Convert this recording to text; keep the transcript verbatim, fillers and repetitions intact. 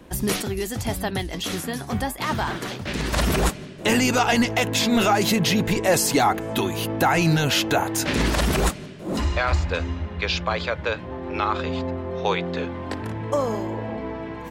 das mysteriöse Testament entschlüsseln und das Erbe antreten. Erlebe eine actionreiche G P S-Jagd durch deine Stadt. Erste gespeicherte Nachricht heute. Oh.